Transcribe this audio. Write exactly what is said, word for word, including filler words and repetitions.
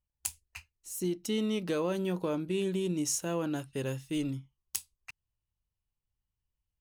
Sitini gawanywa kwa mbili ni sawa na thelathini.